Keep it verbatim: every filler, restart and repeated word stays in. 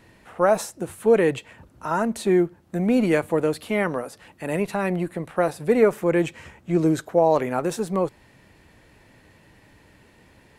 Press the footage onto the media for those cameras. And anytime you compress video footage, you lose quality. Now this is most